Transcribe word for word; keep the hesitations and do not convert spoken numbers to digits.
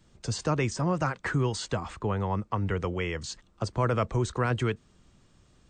to study some of that cool stuff going on under the waves as part of a postgraduate